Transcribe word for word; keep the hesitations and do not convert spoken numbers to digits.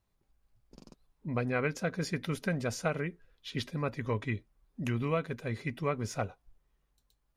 Baina beltzak ez zituzten jazarri sistematikoki, juduak eta ijitoak bezala.